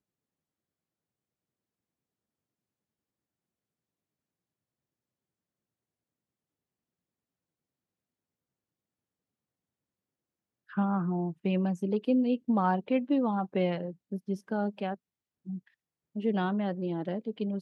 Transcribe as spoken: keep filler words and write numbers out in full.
हाँ हाँ, फेमस है, लेकिन एक मार्केट भी वहां पे है जिसका क्या, मुझे नाम याद नहीं आ रहा है, लेकिन उस